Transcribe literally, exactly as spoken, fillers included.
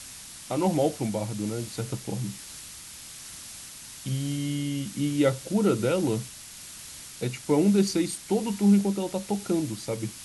anormal para um bardo, né? De certa forma. E, e a cura dela é tipo, é um d seis todo turno enquanto ela tá tocando, sabe?